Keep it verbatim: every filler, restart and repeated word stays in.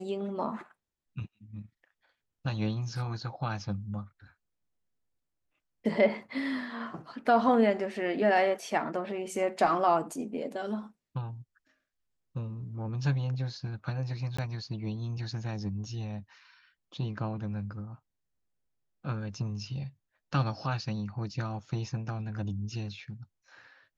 因吗？嗯嗯，那元婴之后是化神吗？对，到后面就是越来越强，都是一些长老级别的了。嗯嗯，我们这边就是反正就现在就是元婴就是在人界最高的那个呃境界，到了化神以后就要飞升到那个灵界去了。